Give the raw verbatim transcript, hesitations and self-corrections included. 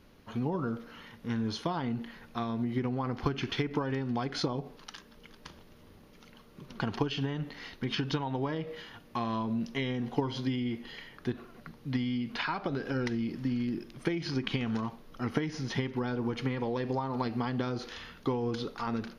working order and is fine. Um, you're going to want to put your tape right in like so. Kind of push it in, make sure it's in all the way, um, and of course the the the top of the or the the face of the camera or face of the tape rather, which may have a label on it like mine does, goes on the